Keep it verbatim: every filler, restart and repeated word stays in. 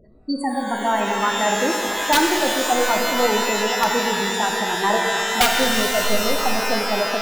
ఈ సందర్భంగా ఆయన మాట్లాడుతూ శాంతి భద్రతలు అదుపులో ఉంటేనే అభివృద్ధి సాధ్యమన్నారు. భక్తుల నేపథ్యంలో సమస్యలు తలెత్త